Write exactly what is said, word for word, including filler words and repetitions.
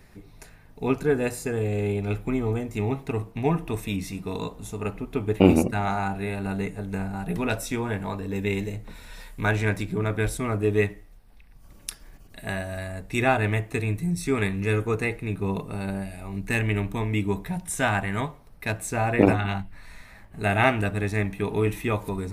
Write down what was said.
Oltre ad essere in alcuni momenti molto, molto fisico, soprattutto per chi Mhm. sta re- alla, le- alla regolazione, no, delle vele, immaginati che una persona deve eh, tirare, mettere in tensione, in gergo tecnico, eh, un termine un po' ambiguo, cazzare, no? Cazzare Mm. la, la randa, per esempio, o il fiocco, che